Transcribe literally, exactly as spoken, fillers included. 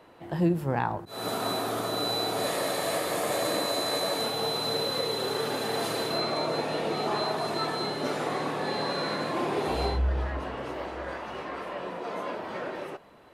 the Hoover out.